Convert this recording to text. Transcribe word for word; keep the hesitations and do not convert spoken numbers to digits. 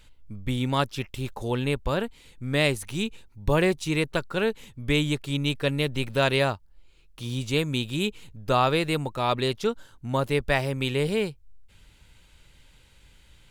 बीमा चिट्ठी खोह्‌लने पर में इसगी बड़े चिरै तक्कर बेयकीनी कन्नै दिखदा रेहा की जे मिगी दाह्‌वे दे मकाबले च मते पैहे मिले हे।